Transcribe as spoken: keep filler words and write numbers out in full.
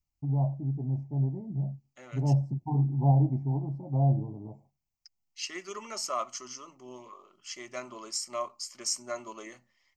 Bu bir aktivite meşgale değil de Evet. biraz spor vari bir şey olursa daha iyi olurlar. Şey durumu nasıl abi çocuğun bu şeyden dolayı sınav stresinden dolayı?